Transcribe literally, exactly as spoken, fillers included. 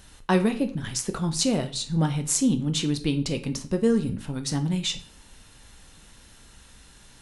I recognized the concierge whom I had seen when she was being taken to the pavilion for examination.